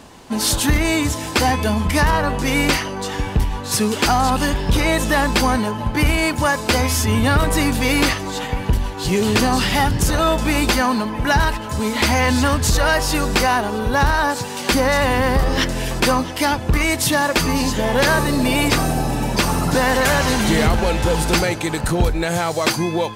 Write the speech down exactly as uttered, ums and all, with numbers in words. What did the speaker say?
The streets that don't gotta be. To all the kids that wanna be what they see on T V. You don't have to be on the block. We had no choice, you got a lot, yeah. Don't copy, try to be better than me. Better than me. Yeah, I wasn't supposed to make it according to how I grew up.